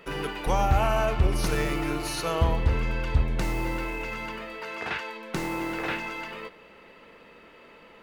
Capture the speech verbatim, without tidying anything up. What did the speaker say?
The choir will sing a song.